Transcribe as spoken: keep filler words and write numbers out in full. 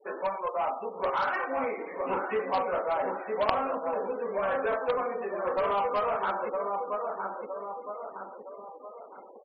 সর্বদা যোগ্য আলেমই মুসলিম মাদ্রাসায় ব্যবসা বাণিজ্য